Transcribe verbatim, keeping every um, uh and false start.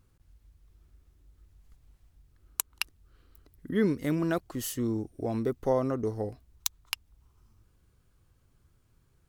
Wim amuna kusuu wɔ bepɔ no do hɔ.